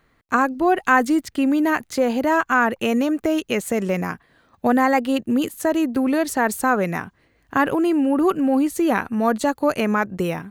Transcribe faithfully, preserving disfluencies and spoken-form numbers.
ᱟᱠᱵᱚᱨ ᱟᱡᱤᱡ ᱠᱤᱢᱤᱱᱟᱜ ᱪᱮᱦᱨᱟ ᱟᱨ ᱮᱱᱮᱢ ᱛᱮᱭ ᱮᱥᱮᱨ ᱞᱮᱱᱟ, ᱚᱱᱟ ᱞᱟᱹᱜᱤᱫ ᱢᱤᱫᱥᱟᱹᱨᱤ ᱫᱩᱞᱟᱹᱲ ᱥᱟᱨᱥᱟᱣ ᱮᱱᱟ ᱟᱨ ᱩᱱᱤ ᱢᱩᱲᱩᱫ ᱢᱚᱦᱤᱥᱤᱭᱟᱜ ᱢᱚᱨᱡᱟ ᱠᱚ ᱮᱢᱟᱫ ᱫᱮᱭᱟ ᱾